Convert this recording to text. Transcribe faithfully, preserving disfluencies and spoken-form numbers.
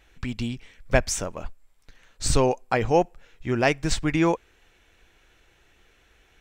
P D web server. So I hope you like this video.